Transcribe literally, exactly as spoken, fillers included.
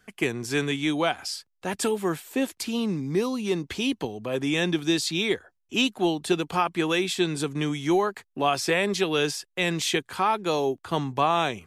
Americans in the U S That's over fifteen million people by the end of this year, equal to the populations of New York, Los Angeles, and Chicago combined.